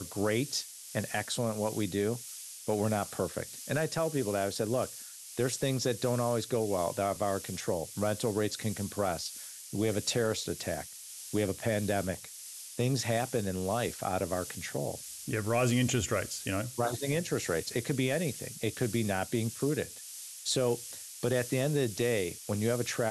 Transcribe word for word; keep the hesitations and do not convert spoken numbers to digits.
great and excellent at what we do, but we're not perfect. And I tell people that. I said, look, there's things that don't always go well that are out of our control. Rental rates can compress. We have a terrorist attack. We have a pandemic. Things happen in life out of our control. You have rising interest rates, you know? Rising interest rates. It could be anything. It could be not being prudent. So, but at the end of the day, when you have a track